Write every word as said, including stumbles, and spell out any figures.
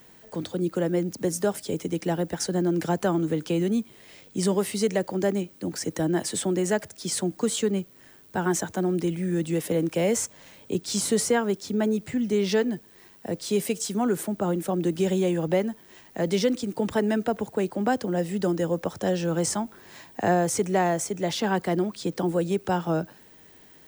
contre Nicolas Betzdorf, qui a été déclaré persona non grata en Nouvelle-Calédonie. Ils ont refusé de la condamner. Donc c'est un, ce sont des actes qui sont cautionnés par un certain nombre d'élus du F L N K S et qui se servent et qui manipulent des jeunes euh, qui effectivement le font par une forme de guérilla urbaine. Euh, des jeunes qui ne comprennent même pas pourquoi ils combattent. On l'a vu dans des reportages récents. Euh, c'est de la, c'est de la chair à canon qui est envoyée par... Euh,